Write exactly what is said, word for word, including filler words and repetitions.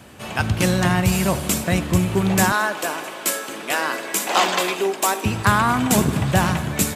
Kakyalaniro tay kun kunada nga amoy lupa ti angot da.